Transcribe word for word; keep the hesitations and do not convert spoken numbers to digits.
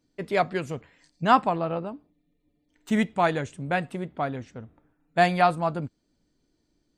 yapıyorsun. Ne yaparlar adam? Tweet paylaştım. Ben tweet paylaşıyorum. Ben yazmadım.